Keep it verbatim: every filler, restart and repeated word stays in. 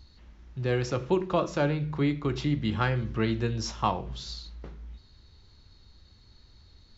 there is a food court selling Kuih Kochi behind Braiden's house